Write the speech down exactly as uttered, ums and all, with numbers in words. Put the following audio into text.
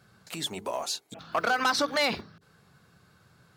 Excuse me, boss. Orderan masuk nih.